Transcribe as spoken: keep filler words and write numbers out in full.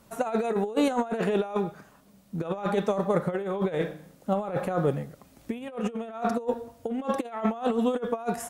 अगर वही हमारे खिलाफ गवाह के तौर पर खड़े हो गए, हमारा क्या बनेगा? पीर और जुमेरात को उम्मत के अमाल हुजूर पाक